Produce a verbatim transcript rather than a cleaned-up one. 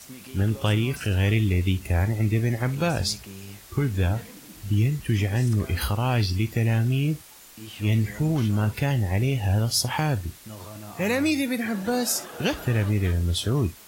من طريق غير الذي كان عند ابن عباس. كل ذا بينتج عنه إخراج لتلاميذ ينحون ما كان عليه هذا الصحابي. تلاميذ ابن عباس غير تلاميذ ابن مسعود.